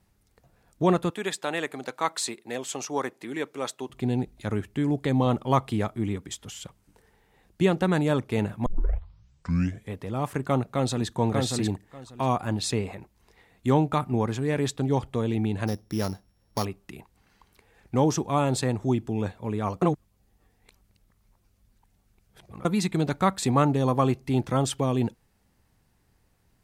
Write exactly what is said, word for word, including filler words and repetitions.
Vuonna tuhatyhdeksänsataaneljäkymmentäkaksi Nelson suoritti ylioppilastutkinnon ja ryhtyi lukemaan lakia yliopistossa. Pian tämän jälkeen Etelä-Afrikan kansalliskongressiin A N C:hen, jonka nuorisojärjestön johtoelimiin hänet pian valittiin. Nousu A N C:n huipulle oli alkanut. Vuonna tuhatyhdeksänsataaviisikymmentäkaksi Mandela valittiin Transvaalin